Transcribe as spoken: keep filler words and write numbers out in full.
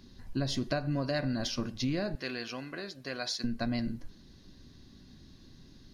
La ciutat moderna sorgia de les ombres de l'assentament.